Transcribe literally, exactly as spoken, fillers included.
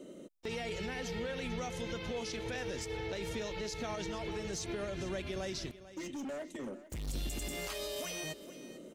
V eight, and that has really ruffled the Porsche feathers. They feel this car is not within the spirit of the regulation. We do not care.